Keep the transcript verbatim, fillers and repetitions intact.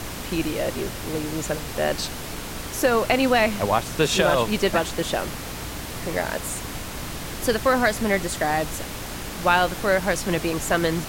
Wikipedia, you lazy son of a bitch. So anyway, I watched the show. You, watched, you did watch the show. Congrats. So the Four Horsemen are described. While the Four Horsemen are being summoned